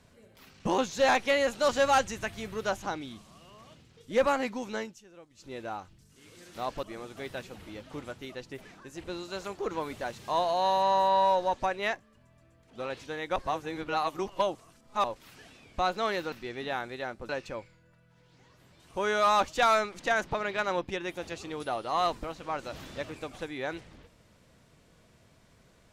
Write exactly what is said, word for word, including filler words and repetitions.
Boże, jak ja nie zdążę walczyć z takimi brudasami. Jebany gówna, nic się zrobić nie da. No, podbiję, może go Itaś odbije. Kurwa, ty Itaś, ty jesteś bezużyteczną kurwą, Itaś. O, o, łapanie. Doleci do niego, pauza im wyblała w ruch. O, o. Pa, znowu nie dolbije, wiedziałem, wiedziałem, podleciał. Chuju, o, chciałem, chciałem z Pomerangana mu pierdyknąć, a się nie udało. O, proszę bardzo, jakoś to przebiłem.